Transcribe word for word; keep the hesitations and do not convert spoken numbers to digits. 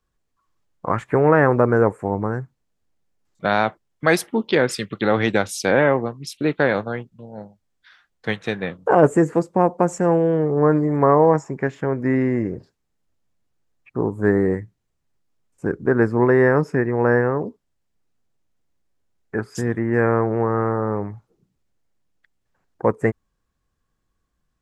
Eu acho que um leão da melhor forma, né? Ah, mas por que assim? Porque ele é o rei da selva? Me explica aí, eu não, não tô entendendo. Ah, se esse fosse pra, pra ser um, um animal, assim, questão de. Deixa eu ver. Se- Beleza, o leão seria um leão. Eu seria uma. Pode ser